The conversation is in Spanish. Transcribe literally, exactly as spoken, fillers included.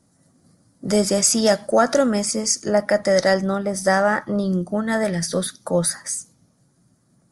Desde hacía cuatro meses la catedral no les daba ninguna de las dos cosas.